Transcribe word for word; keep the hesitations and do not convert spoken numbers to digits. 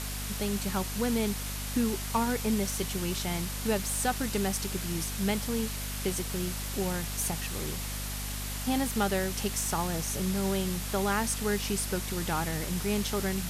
thing to help women who are in this situation, who have suffered domestic abuse mentally, physically, or sexually. Hannah's mother takes solace in knowing the last words she spoke to her daughter and grandchildren